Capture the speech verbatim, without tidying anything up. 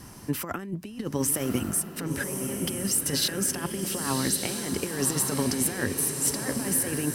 For unbeatable savings, from premium gifts to show-stopping flowers and irresistible desserts, start by saving